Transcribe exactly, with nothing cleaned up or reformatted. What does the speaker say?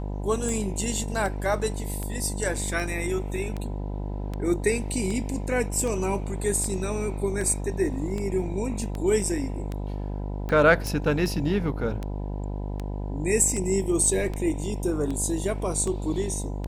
quando o indígena acaba é difícil de achar, né? Aí eu tenho que eu tenho que ir pro tradicional, porque senão eu começo a ter delírio, um monte de coisa, Igor. Caraca, você tá nesse nível, cara? Nesse nível, você acredita, velho? Você já passou por isso?